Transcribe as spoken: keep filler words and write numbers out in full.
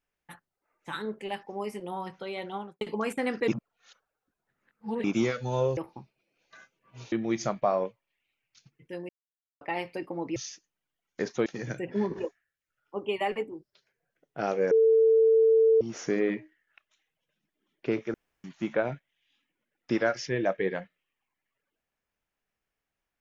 chanclas, como dicen, no, estoy ya no, no sé, como dicen en Perú. Diríamos, Ojo, estoy muy zampado. estoy muy, acá estoy como piojo, Estoy, estoy como piojo. Ok, dale tú. a ver, dice, ¿qué significa tirarse la pera?